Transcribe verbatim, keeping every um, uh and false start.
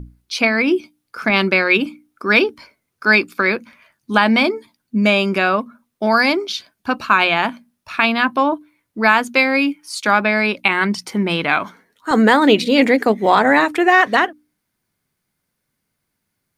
cherry, cranberry, grape, grapefruit, lemon, mango, orange, papaya, pineapple, raspberry, strawberry, and tomato. Wow, Melanie, do you need a drink of water after that? That